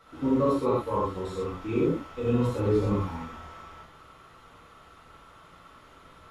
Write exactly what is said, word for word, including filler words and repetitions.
Un dels plats forts del selectiu eren els talers de metall.